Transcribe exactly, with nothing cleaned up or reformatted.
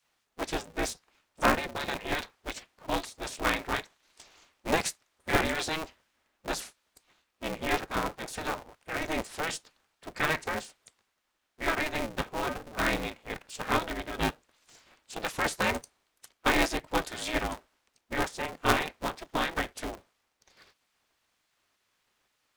which is this variable in here, which holds this line, right? Next, we are using this in here. Uh, instead of reading first two characters, we are reading the whole line in here. So how do we do that? So the first time, I is equal to zero. We are saying I multiplied by two.